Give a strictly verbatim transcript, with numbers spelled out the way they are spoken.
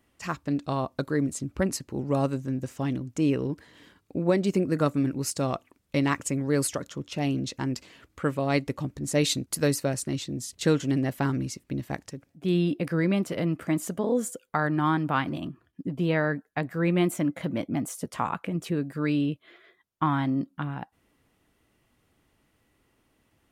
happened are agreements in principle rather than the final deal. When do you think the government will start enacting real structural change and provide the compensation to those First Nations children and their families who've been affected? The agreement and principles are non-binding. They are agreements and commitments to talk and to agree on uh,